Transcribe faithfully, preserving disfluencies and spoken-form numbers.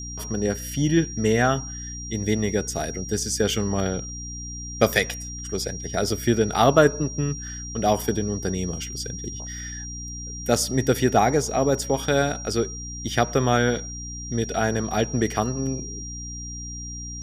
schafft man ja viel mehr in weniger Zeit. Und das ist ja schon mal perfekt, schlussendlich. Also für den Arbeitenden und auch für den Unternehmer, schlussendlich. Das mit der Vier-Tages-Arbeitswoche, also ich habe da mal mit einem alten Bekannten